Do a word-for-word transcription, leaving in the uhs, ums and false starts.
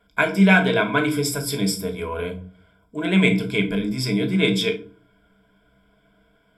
al di là della manifestazione esteriore, un elemento che per il disegno di legge